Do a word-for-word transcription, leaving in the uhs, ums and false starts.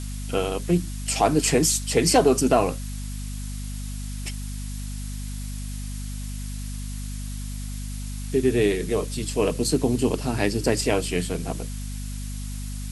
呃被传的全全校都知道了。对对对，我记错了，不是工作，他还是在校学生他们。